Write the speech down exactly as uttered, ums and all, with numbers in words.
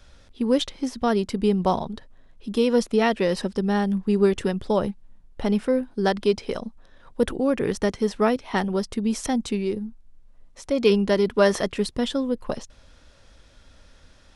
He wished his body to be embalmed. He gave us the address of the man we were to employ, Pennifer, Ludgate Hill, with orders that his right hand was to be sent to you, stating that it was at your special request.